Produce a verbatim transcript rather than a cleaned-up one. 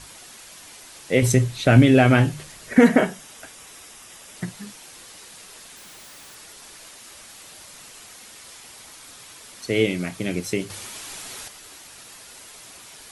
Ese, Lamine Yamal. Sí, me imagino que sí.